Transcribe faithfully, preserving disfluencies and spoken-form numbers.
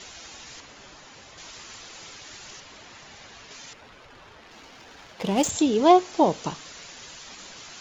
Красивая попа.